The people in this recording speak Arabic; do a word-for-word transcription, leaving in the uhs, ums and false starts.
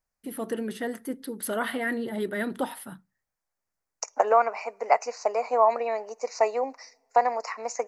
في فطير مشلتت، وبصراحة يعني هيبقى يوم تحفة. الله، انا بحب الاكل الفلاحي وعمري ما جيت الفيوم، فانا متحمسه